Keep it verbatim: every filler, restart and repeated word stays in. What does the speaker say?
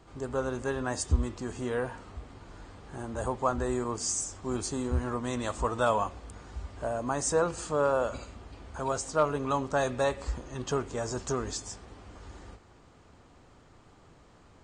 Dear brother, it's very nice to meet you here, and I hope one day you will, we will see you in Romania for Dawah. Uh, myself, uh, I was traveling long time back in Turkey as a tourist.